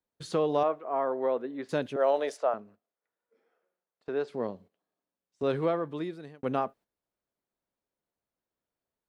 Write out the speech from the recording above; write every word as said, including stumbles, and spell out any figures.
You so loved our world that you sent your only Son to this world, so that whoever believes in him would not